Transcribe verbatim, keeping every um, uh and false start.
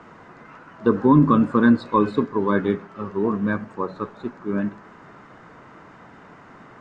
The Bonn Conference also provided a road map for subsequent